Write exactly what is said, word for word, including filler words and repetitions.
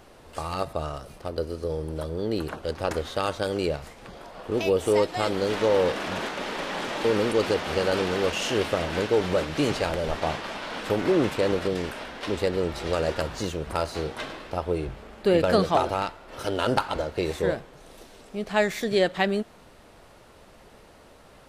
打法，他的这种能力和他的杀伤力啊，如果说他能够都能够在比赛当中能够示范，能够稳定下来的话，从目前的这种目前这种情况来看，技术他是他会对更好，打他很难打的，可以说，是因为他是世界排名。